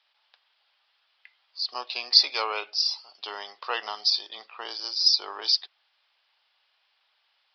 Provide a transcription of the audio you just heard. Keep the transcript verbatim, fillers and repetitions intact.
Smoking cigarettes during pregnancy increases the risk